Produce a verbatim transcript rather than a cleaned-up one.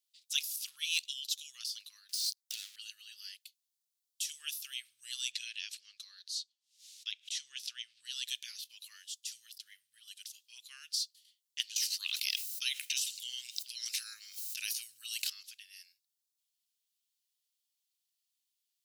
It's like three old school wrestling cards that I really, really like. Two or three really good F one cards. Like two or three really good basketball cards. Two or three really good football cards. And just rock it. Like, just long, long term that I feel really confident in.